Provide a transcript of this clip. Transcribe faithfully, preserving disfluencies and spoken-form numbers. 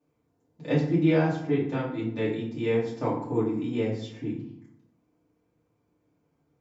The S P D R trades term in the E T F stock code is E S three.